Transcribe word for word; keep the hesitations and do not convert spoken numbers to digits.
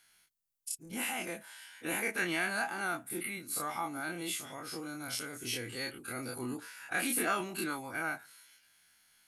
دي حاجة. الحاجة التانية لا انا فكري بصراحة ان انا مش في حوار شغل ان انا اشتغل في شركات والكلام ده كله. اكيد في الاول ممكن لو انا